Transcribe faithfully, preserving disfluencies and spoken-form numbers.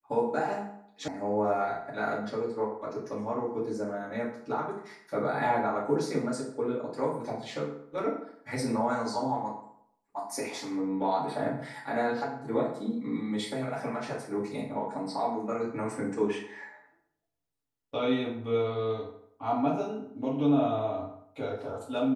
هو بقى يعني هو نقل شجرة وقت التنمر والكروت الزمنية بتتلعبك، فبقى قاعد على كرسي وماسك كل الأطراف بتاعت الشجرة، بحيث إن هو ينظمها ما ما تصيحش من بعض، فاهم؟ أنا لحد دلوقتي مش فاهم آخر مشهد في لوكي، يعني هو كان صعب لدرجة إن أنا ما فهمتوش. طيب آه، عامة برضو أنا ك... كأفلام